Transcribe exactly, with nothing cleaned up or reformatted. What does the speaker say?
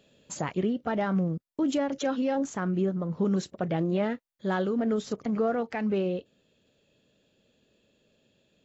Sairi padamu, ujar Chohyong sambil menghunus pedangnya, lalu menusuk tenggorokan B.